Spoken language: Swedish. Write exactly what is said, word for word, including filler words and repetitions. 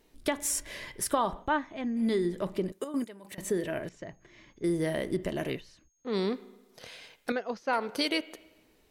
lyckats skapa en ny och en ung demokratirörelse i, i Belarus. Mm. Men, och samtidigt